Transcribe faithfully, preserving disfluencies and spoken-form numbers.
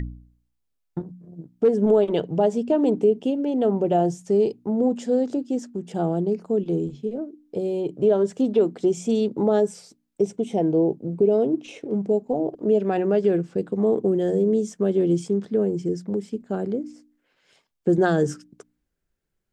Pues bueno, básicamente que me nombraste mucho de lo que escuchaba en el colegio. Eh, digamos que yo crecí más escuchando grunge un poco. Mi hermano mayor fue como una de mis mayores influencias musicales. Pues nada,